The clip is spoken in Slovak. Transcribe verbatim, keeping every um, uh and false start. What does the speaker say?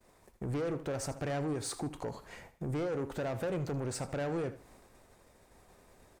Vieru, ktorá sa prejavuje v skutkoch. Vieru, ktorá verím tomu, že sa prejavuje